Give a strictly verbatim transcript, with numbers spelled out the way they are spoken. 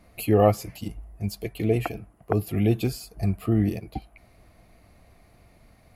curiosity and speculation, both religious and prurient.